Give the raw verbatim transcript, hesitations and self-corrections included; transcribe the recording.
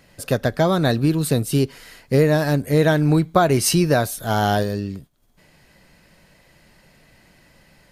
que atacaban al virus en sí eran, eran muy parecidas al